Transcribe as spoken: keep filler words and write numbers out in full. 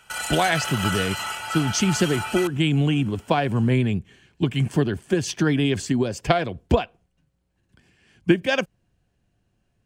blasted today. So the Chiefs have a four-game lead with five remaining, looking for their fifth straight A F C West title. But they've got to